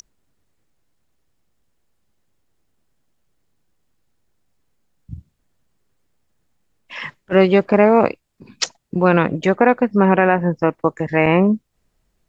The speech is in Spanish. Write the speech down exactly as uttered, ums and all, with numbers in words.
Pero yo creo, bueno, yo creo que es mejor el ascensor porque rehén.